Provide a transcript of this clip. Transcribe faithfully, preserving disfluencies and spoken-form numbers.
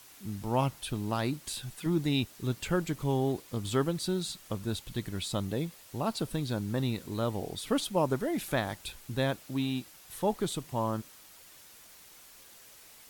brought to light through the liturgical observances of this particular Sunday. Lots of things on many levels. First of all, the very fact that we focus upon